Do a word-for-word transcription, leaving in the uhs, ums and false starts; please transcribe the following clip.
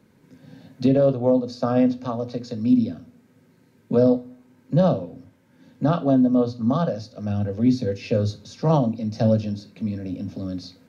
Ditto the world of science, politics, and media. Well, no, not when the most modest amount of research shows strong intelligence community influence